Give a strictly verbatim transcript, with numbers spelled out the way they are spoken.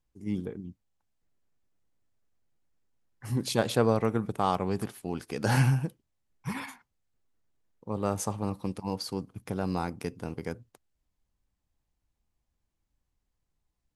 ال- ال- ش- شبه الراجل بتاع عربية الفول كده. والله يا صاحبي انا كنت مبسوط بالكلام معاك جدا بجد.